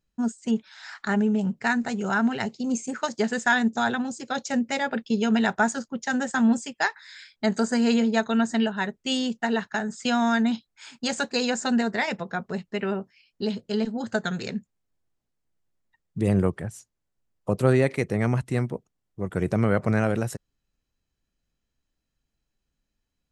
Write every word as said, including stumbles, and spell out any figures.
Oh, sí, a mí me encanta, yo amo la aquí mis hijos ya se saben toda la música ochentera porque yo me la paso escuchando esa música, entonces ellos ya conocen los artistas, las canciones, y eso que ellos son de otra época, pues, pero les, les gusta también. Bien, Lucas. Otro día que tenga más tiempo, porque ahorita me voy a poner a ver la